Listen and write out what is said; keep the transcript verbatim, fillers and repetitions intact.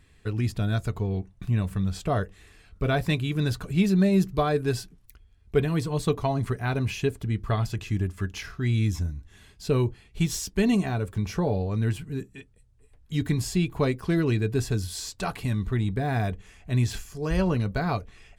at least unethical, you know, from the start. But I think even this, he's amazed by this, but now he's also calling for Adam Schiff to be prosecuted for treason. So he's spinning out of control, and there's, you can see quite clearly that this has stuck him pretty bad, and he's flailing about.